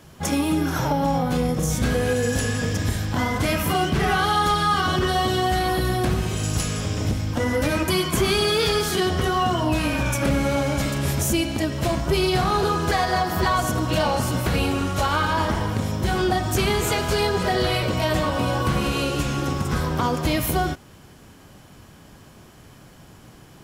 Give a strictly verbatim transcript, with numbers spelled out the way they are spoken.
Ting har ett slut, allt är för bra nu. Går runt i t-shirt och i trött, sitter på piano mellan flaskor, glas och fimpar. Blundar tills jag skymtar lyckan och jag vet, allt är för